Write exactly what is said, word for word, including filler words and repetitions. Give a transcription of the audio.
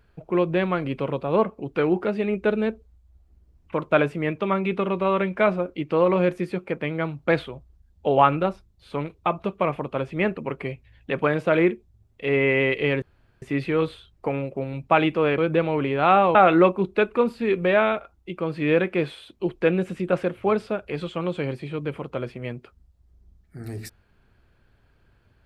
músculos de manguito rotador. Usted busca así en internet fortalecimiento manguito rotador en casa y todos los ejercicios que tengan peso o bandas son aptos para fortalecimiento porque le pueden salir eh, ejercicios con, con un palito de, de movilidad o lo que usted vea y considere que usted necesita hacer fuerza, esos son los ejercicios de fortalecimiento.